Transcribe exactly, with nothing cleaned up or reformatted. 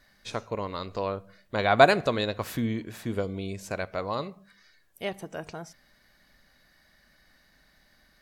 és akkor onnantól megáll. Bár nem tudom, hogy ennek a fű, fűvön mi szerepe van. Érthetetlen.